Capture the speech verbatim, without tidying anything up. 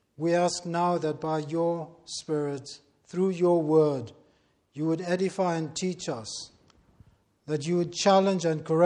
We ask now that by your Spirit, through your word, you would edify and teach us, that you would challenge and correct